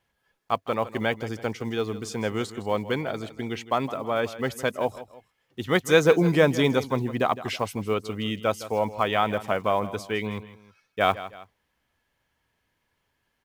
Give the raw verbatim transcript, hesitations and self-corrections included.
Habe dann auch gemerkt, dass ich dann schon wieder so ein bisschen nervös geworden bin. Also, ich bin gespannt, aber ich möchte es halt auch ich möchte sehr, sehr ungern sehen, dass man hier wieder abgeschossen wird, so wie das vor ein paar Jahren der Fall war und deswegen, ja